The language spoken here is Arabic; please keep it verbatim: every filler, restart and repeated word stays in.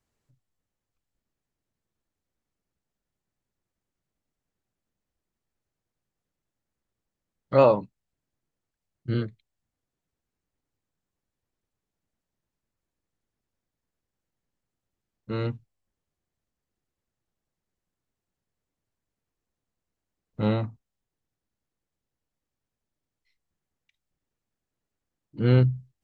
اه. مم. مم. مم. مم.